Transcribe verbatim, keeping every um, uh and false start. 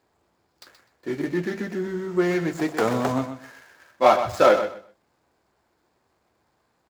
Do, do, do, do, do, do, where is it gone? Right, so